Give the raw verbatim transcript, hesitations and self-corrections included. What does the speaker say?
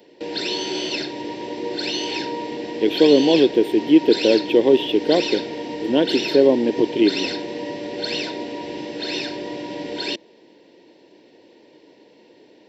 Якщо ви можете сидіти та чогось чекати, значить це вам не потрібно.